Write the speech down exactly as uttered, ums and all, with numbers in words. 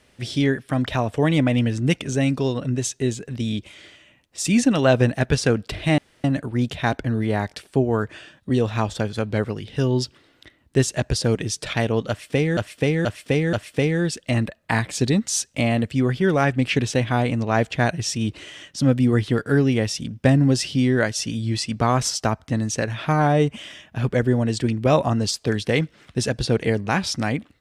Here from California. My name is Nick Zangle, and this is the Season eleven, Episode ten recap and react for Real Housewives of Beverly Hills. This episode is titled Affair, Affair, Affair, Affairs and Accidents. And if you are here live, make sure to say hi in the live chat. I see some of you are here early. I see Ben was here. I see U C Boss stopped in and said hi. I hope everyone is doing well on this Thursday. This episode aired last night.